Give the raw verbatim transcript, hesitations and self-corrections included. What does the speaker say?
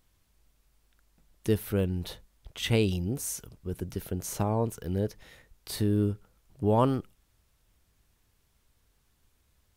different chains with the different sounds in it to one